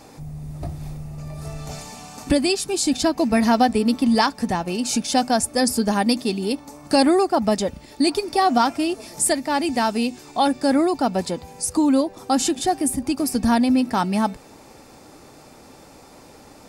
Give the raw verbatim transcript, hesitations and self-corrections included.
प्रदेश में शिक्षा को बढ़ावा देने के लाख दावे, शिक्षा का स्तर सुधारने के लिए करोड़ों का बजट, लेकिन क्या वाकई सरकारी दावे और करोड़ों का बजट स्कूलों और शिक्षा की स्थिति को सुधारने में कामयाब